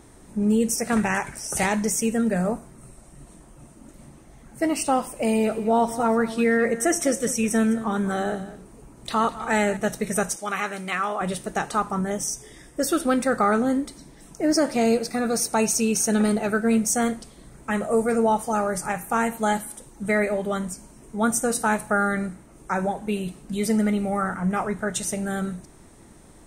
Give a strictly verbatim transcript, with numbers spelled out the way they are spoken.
needs to come back. Sad to see them go. Finished off a wallflower here. It says 'Tis the Season on the top. Uh, that's because that's the one I have in now. I just put that top on this. This was Winter Garland. It was okay. It was kind of a spicy cinnamon evergreen scent. I'm over the wallflowers. I have five left, very old ones. Once those five burn, I won't be using them anymore. I'm not repurchasing them.